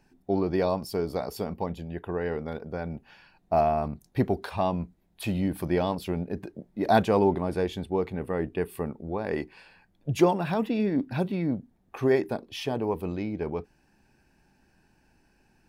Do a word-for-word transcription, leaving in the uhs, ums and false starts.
all of the answers at a certain point in your career, and then, then um, people come to you for the answer. And it, agile organizations work in a very different way. John, how do you how do you create that shadow of a leader? Where